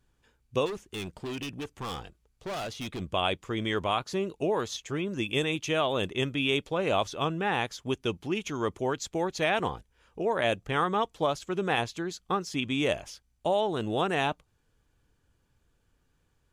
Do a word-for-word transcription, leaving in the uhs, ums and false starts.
Both included with Prime. Plus, you can buy Premier Boxing or stream the N H L and N B A playoffs on Max with the Bleacher Report Sports add-on, or add Paramount Plus for the Masters on C B S. All in one app.